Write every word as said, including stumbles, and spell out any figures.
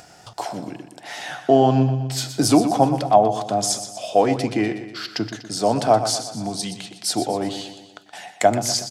Cool. Und so kommt auch das heutige Stück Sonntagsmusik zu euch ganz